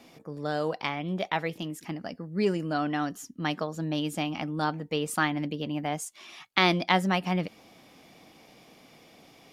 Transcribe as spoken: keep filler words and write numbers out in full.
low end. Everything's kind of like really low notes. Michael's amazing. I love the bass line in the beginning of this. And as my kind of